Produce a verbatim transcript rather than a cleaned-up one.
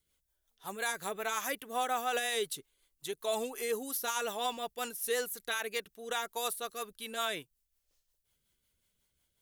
हमरा घबराहटि भऽ रहल अछि जे कहूँ एहू साल हम अपन सेल्स टारगेट पूरा कऽ सकब कि नहि।